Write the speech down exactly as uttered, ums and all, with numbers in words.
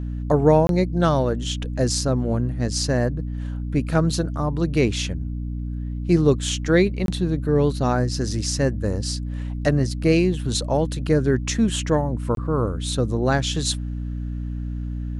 A wrong acknowledged, as someone has said, becomes an obligation. He looked straight into the girl's eyes as he said this, and his gaze was altogether too strong for her, so the lashes